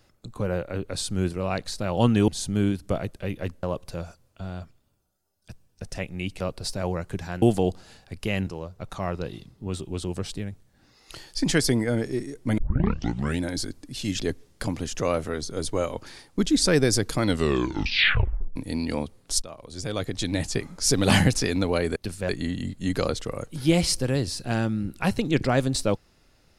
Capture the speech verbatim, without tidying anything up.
quite a, a smooth, relaxed style. On the old smooth, but I, I, I developed a, a a technique, I developed a style where I could handle oval again, a car that was was oversteering. It's interesting. Uh, I mean, Marino is a hugely accomplished driver as, as well. Would you say there's a kind of a in your styles? Is there like a genetic similarity in the way that, that you, you guys drive? Yes, there is. Um, I think your driving style